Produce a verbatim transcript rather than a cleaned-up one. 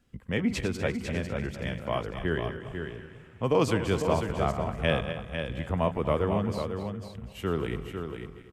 Maybe just I can't understand Father, period. period. Well, those are just off the top of my head. Did you come up with other ones? Surely, surely.